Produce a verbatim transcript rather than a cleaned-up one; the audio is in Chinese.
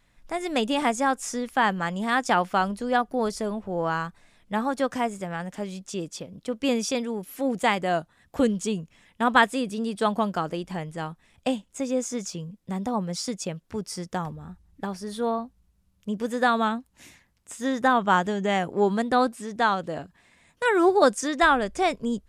但是每天还是要吃饭嘛，你还要缴房租，要过生活啊，然后就开始怎么样？开始去借钱，就变陷入负债的困境，然后把自己的经济状况搞得一团糟。哎，这些事情难道我们事前不知道吗？老实说，你不知道吗？知道吧，对不对？我们都知道的。那如果知道了，你